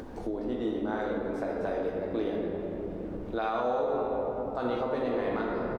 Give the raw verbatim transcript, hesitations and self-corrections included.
ครูที่ดีมากเลยเป็นใส่ใจเด็กนักเรียนแล้วตอนนี้เขาเป็นยังไงบ้าง